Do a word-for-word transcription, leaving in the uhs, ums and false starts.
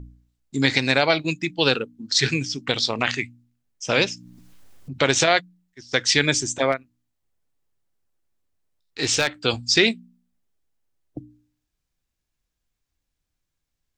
y me generaba algún tipo de repulsión de su personaje, ¿sabes? Me parecía que sus acciones estaban... Exacto, ¿sí?